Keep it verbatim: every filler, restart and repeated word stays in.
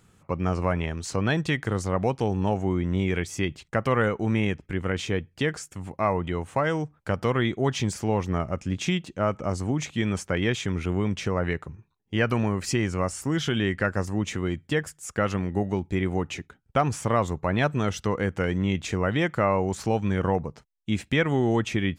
под названием Sonantic разработал новую нейросеть, которая умеет превращать текст в аудиофайл, который очень сложно отличить от озвучки настоящим живым человеком. Я думаю, все из вас слышали, как озвучивает текст, скажем, Google переводчик. Там сразу понятно, что это не человек, а условный робот. И в первую очередь